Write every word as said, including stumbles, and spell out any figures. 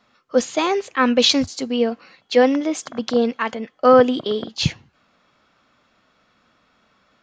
Hussein's ambitions to be a journalist began at an early age.